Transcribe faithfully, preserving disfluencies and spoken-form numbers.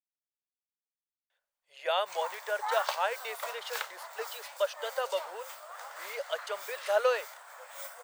या मॉनिटरच्या हाय डेफिनेशन डिस्प्लेची स्पष्टता बघून मी अचंबित झालोय.